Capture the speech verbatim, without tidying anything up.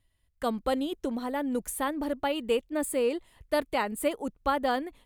company तुम्हाला नुकसान भरपाई देत नसेल तर त्यांचे उत्पादन